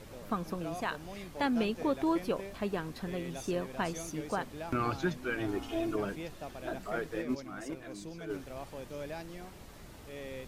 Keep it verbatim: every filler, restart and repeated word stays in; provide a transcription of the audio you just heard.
放松一下，但没过多久，他养成了一些坏习惯。